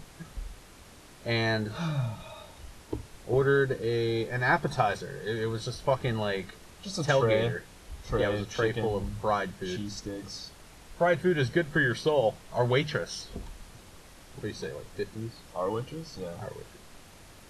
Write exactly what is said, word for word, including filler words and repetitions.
and ordered a an appetizer. It, it was just fucking like just a tailgater. Tray. Yeah, it was a tray chicken, full of fried food. Cheese sticks. Fried food is good for your soul. Our waitress. What do you say, like fifties? Our waitress? Yeah. Our waitress.